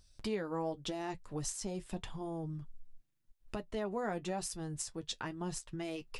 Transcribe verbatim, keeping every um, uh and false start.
Dear old Jack was safe at home. But there were adjustments which I must make.